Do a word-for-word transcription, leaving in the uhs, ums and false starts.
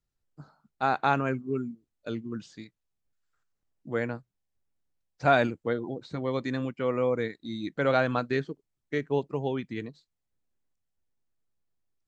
Ah, ah, no, el Ghoul, el Ghoul, sí. Bueno, o sea, el juego, ese juego tiene muchos olores y, pero además de eso, ¿qué, qué otro hobby tienes?